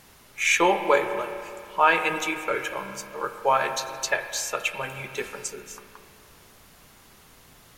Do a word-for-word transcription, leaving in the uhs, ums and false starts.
Short wavelength, high-energy photons are required to detect such minute differences.